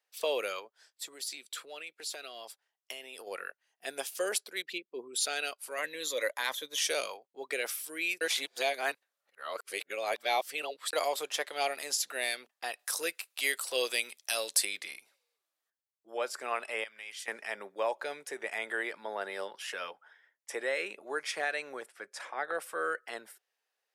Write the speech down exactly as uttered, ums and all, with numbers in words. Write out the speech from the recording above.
photo to receive twenty percent off any order. And the first three people who sign up for our newsletter after the show will get a free tag on. Also check them out on Instagram at Click Gear Clothing L T D. What's going on, A M Nation, and welcome to the Angry Millennial Show. Today, we're chatting with photographer and